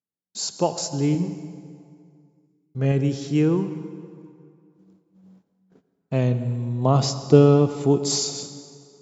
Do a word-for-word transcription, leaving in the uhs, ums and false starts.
Sportslink, Mediheal, and Master Foods.